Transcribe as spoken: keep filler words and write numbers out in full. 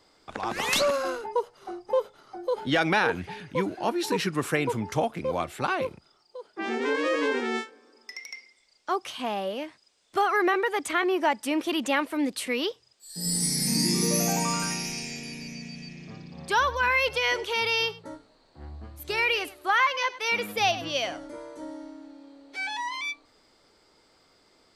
Blah, blah. Young man, you obviously should refrain from talking while flying. Okay. But remember the time you got Doom Kitty down from the tree? Don't worry, Doom Kitty. Scaredy is flying up there to save you.